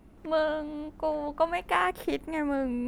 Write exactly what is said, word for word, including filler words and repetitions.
มึงกูก็ไม่กล้าคิดไงมึง